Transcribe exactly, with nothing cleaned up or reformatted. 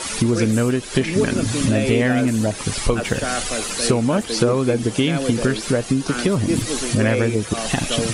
He was a noted fisherman and a daring and reckless poacher, so much so that the gamekeepers threatened to kill him whenever they could catch him.